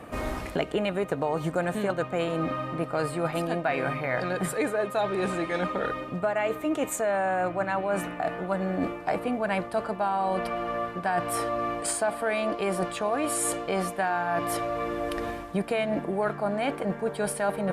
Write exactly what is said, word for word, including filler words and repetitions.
Like inevitable, you're gonna feel mm. the pain because you're hanging by your hair. And it's, it's obviously gonna hurt. But I think it's uh, when I was uh, when I think when I talk about that suffering is a choice, is that you can work on it and put yourself in a